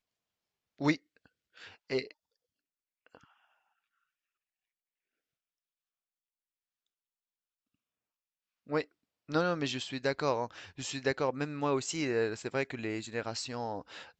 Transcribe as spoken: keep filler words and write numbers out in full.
Oui, et oui. Non, non, mais je suis d'accord, hein. Je suis d'accord. Même moi aussi, euh, c'est vrai que les générations